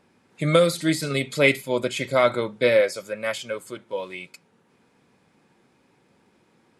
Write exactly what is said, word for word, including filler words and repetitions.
He most recently played for the Chicago Bears of the National Football League.